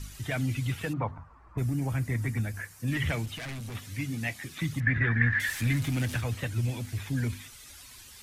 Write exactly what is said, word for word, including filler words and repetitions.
ci am ñu ci gis seen bopp te bu ñu waxantee dëgg nag li xew ci ay bés bii ñu nekk fii ci biir réew mi liñ ci mën a taxaw seetlu moo ëpp fulla